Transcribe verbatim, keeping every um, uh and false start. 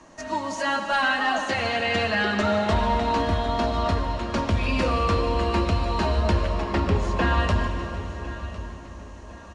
Excusa para hacer el amor.